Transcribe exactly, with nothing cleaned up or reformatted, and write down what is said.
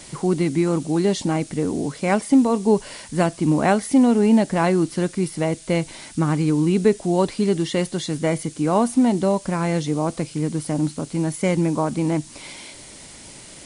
Hudi Bior guljaš najpre u Helsingborgu, zatim u Elsinoru i na kraju u crkvi Svete Marije u Libeku od hiljadu šessto šezdeset osme do kraja života hiljadu sedamsto sedme. godine.